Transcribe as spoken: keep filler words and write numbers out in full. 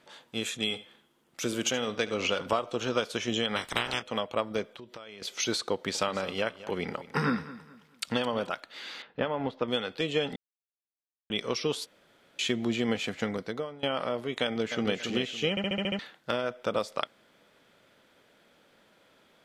Jeśli przyzwyczajony do tego, że warto czytać, co się dzieje na ekranie, to naprawdę tutaj jest wszystko pisane jak powinno. No i mamy tak. Ja mam ustawiony tydzień, czyli o szóstej budzimy się w ciągu tygodnia, a w weekend do siódmej trzydzieści. Teraz tak.